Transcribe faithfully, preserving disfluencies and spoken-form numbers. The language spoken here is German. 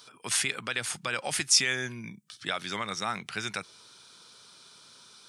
bei der bei der offiziellen, ja, wie soll man das sagen, Präsentation